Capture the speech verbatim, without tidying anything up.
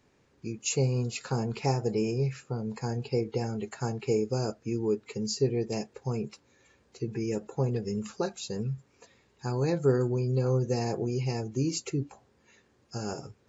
you change concavity from concave down to concave up, you would consider that point to be a point of inflection. However, we know that we have these two uh,